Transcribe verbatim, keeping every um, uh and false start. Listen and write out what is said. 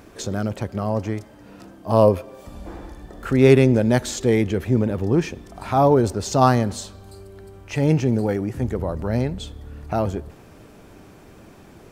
nanotechnology, of creating the next stage of human evolution. How is the science changing the way we think of our brains? How is it